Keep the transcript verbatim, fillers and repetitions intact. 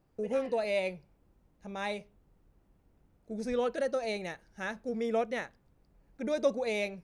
กูพึ่งตัวเองทำไมกูซื้อรถก็ได้ตัวเองเนี่ยฮะกูมีรถเนี่ยก็ด้วยตัวกูเอง